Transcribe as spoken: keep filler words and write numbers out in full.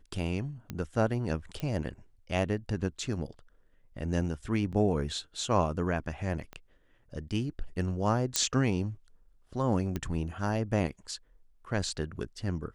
came the thudding of cannon added to the tumult, and then the three boys saw the Rappahannock, a deep and wide stream flowing between high banks crested with timber.